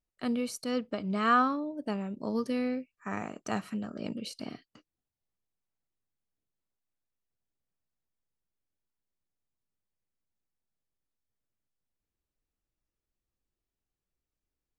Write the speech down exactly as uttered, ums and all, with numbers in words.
understood, but now that I'm older, I definitely understand.